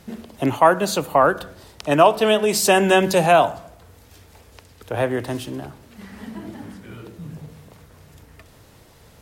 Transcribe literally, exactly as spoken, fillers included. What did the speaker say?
and hardness of heart and ultimately send them to hell. Do I have your attention now?